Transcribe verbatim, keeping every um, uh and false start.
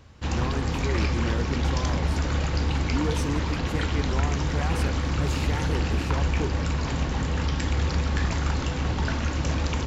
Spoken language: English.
nine three at the American trials. U S Olympic champion Ryan Krause has shattered the shot put.